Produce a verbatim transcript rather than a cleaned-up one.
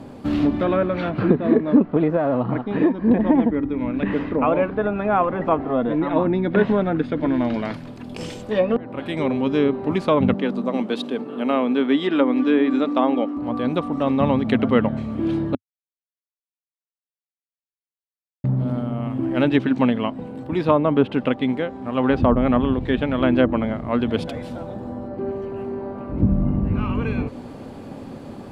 முட்டைலாம் இல்லைங்க, புளி சாதம் எடுத்துக்கணும். என்ன கெட்டுரும். அவர் எடுத்துட்டு இருந்தாங்க, அவரே சாப்பிட்டுருவாரு. அவர் நீங்கள் பேசும்போது நான் டிஸ்டர்ப் பண்ணணும் அவங்கள. எங்களுக்கு ட்ரெக்கிங் வரும்போது புளி சாதம் கட்டி எடுத்து தாங்க பெஸ்ட்டு. ஏன்னா வந்து வெயிலில் வந்து இதுதான் தாங்கும், மற்ற எந்த ஃபுட்டாக இருந்தாலும் வந்து கெட்டு போயிடும். எனர்ஜி ஃபீல் பண்ணிக்கலாம். புளி சாதம் தான் பெஸ்ட்டு ட்ரெக்கிங்க்கு. நல்லபடியாக சாப்பிடுங்க, நல்ல லொக்கேஷன், நல்லா என்ஜாய் பண்ணுங்கள். All the best.